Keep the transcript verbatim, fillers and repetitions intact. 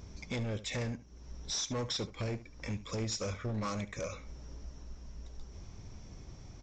in a tent, smokes a pipe, and plays the harmonica.